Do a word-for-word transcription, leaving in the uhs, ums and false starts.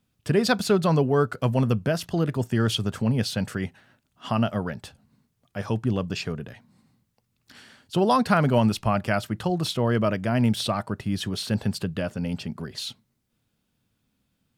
Today's episode's on the work of one of the best political theorists of the twentieth century, Hannah Arendt. I hope you love the show today. So a long time ago on this podcast, we told a story about a guy named Socrates who was sentenced to death in ancient Greece.